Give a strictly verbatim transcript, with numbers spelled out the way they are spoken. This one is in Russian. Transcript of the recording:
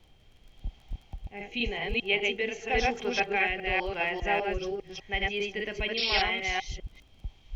Афина, я тебе расскажу, кто такая долгая заложит. Надеюсь, ты это понимаешь.